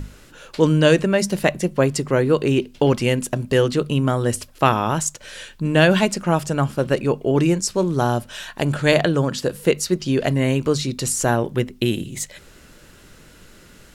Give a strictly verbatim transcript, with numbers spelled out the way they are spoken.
will know the most effective way to grow your e- audience and build your email list fast, know how to craft an offer that your audience will love, and create a launch that fits with you and enables you to sell with ease.